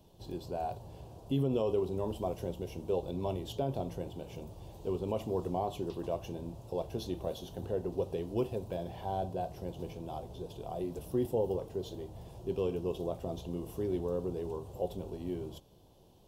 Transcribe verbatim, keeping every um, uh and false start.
is that even though there was an enormous amount of transmission built and money spent on transmission, there was a much more demonstrative reduction in electricity prices compared to what they would have been had that transmission not existed, that is the free flow of electricity, the ability of those electrons to move freely wherever they were ultimately used.